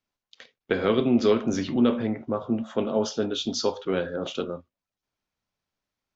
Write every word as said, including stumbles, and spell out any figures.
Behörden sollten sich unabhängig machen von ausländischen Softwareherstellern.